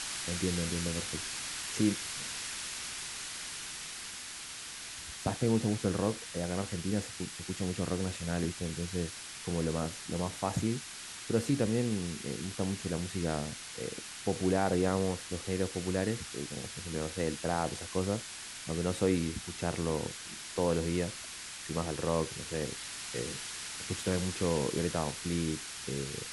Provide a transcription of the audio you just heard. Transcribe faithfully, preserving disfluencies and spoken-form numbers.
Entiendo, entiendo, perfecto. Sí, sabes que me gusta mucho el rock. eh, Acá en Argentina se, escu- se escucha mucho rock nacional, ¿viste? Entonces, como lo más, lo más fácil. Pero sí, también eh, me gusta mucho la música eh, popular, digamos, los géneros populares, eh, como por ejemplo, no sé, el trap, esas cosas, aunque no soy de escucharlo todos los días, soy más del rock, no sé. eh, Escucho también mucho Greta Van Fleet, eh,